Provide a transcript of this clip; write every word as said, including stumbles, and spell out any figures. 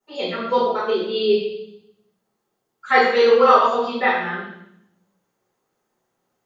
ไม่เห็นทำตัวปกติดี ใครจะไปรู้ล่ะว่าเขาคิดแบบนั้น